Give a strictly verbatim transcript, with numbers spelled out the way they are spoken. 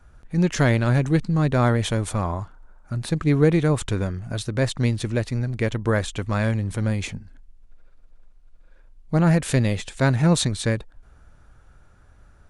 In the train I had written my diary so far, and simply read it off to them as the best means of letting them get abreast of my own information. When I had finished, Van Helsing said,